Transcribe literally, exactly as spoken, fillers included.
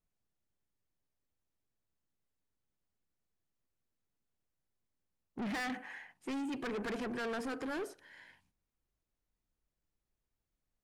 Ajá. Sí, sí, porque por ejemplo nosotros,